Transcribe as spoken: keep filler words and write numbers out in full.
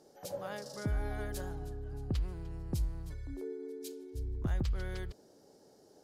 My brother, mm-hmm. my bird.